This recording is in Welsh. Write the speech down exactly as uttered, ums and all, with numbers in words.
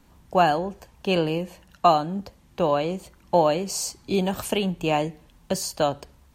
gweld, gilydd, ond, doedd, oes, un o'ch ffrindiau, ystod.